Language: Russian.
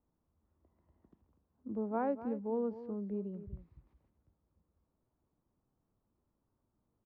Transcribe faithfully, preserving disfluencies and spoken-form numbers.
бывают ли волосы убери